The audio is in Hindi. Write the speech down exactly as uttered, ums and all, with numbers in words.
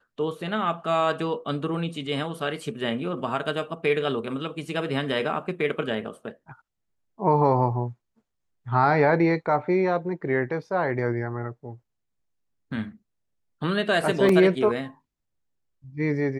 तो उससे ना आपका जो अंदरूनी चीजें हैं वो सारी छिप जाएंगी, और बाहर का जो आपका पेड़ का लुक है, मतलब किसी का भी ध्यान जाएगा आपके पेड़ पर जाएगा उस पर। ओहो हो हो। हाँ यार, ये काफी आपने क्रिएटिव सा आइडिया दिया मेरे को। हम्म। हमने तो ऐसे अच्छा बहुत सारे ये किए तो, हुए हैं। जी जी जी,